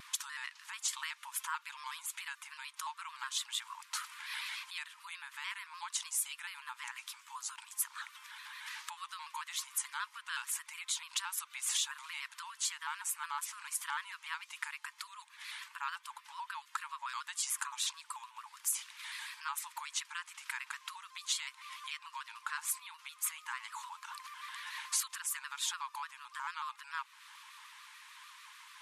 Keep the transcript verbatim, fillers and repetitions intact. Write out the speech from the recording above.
što je već lepo, stabilno, inspirativno i dobro u našem životu. Jer u ime vere moćni se igraju na velikim pozornicama. Povodom godišnjice napada, satirični časopis Charlie Hebdo će danas na naslovnoj strani objaviti karikaturu bradatog boga u krvavoj odeći s kalašnjikovom u ruci. Naslov koji će pratiti karikaturu biće jednu godinu kasnije ubica i dalje hoda. Sutra se navršava godinu dana od napada